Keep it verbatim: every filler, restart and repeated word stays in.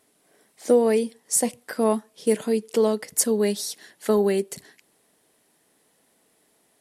Ddoe, secco, hirhoedlog, tywyll, fywyd.